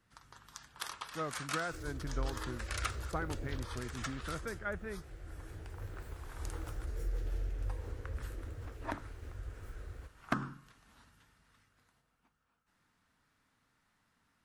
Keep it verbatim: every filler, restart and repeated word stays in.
So congrats and condolences simultaneously to Houston. I think I think